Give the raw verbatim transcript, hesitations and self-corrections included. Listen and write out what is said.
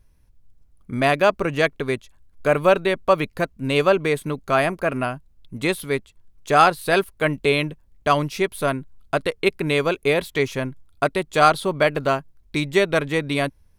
mega project ਵਿੱਚ ਕਰਵਰ ਦੇ ਭਵਿੱਖਤ naval base ਨੂੰ ਕਾਇਮ ਕਰਨਾ, ਜਿਸ ਵਿੱਚ ਚਾਰ ਸੈਲਫ ਕੰਟੇਨਡ ਟਾਊਨਸ਼ਿਪਸ ਹਨ ਅਤੇ ਇੱਕ ਨੇਵਲ ਏਅਰ ਸਟੇਸ਼ਨ ਅਤੇ ਚਾਰ ਸੌ ਬੈੱਡ ਦਾ ਤੀਜੇ ਦਰਜੇ ਦੀਆਂ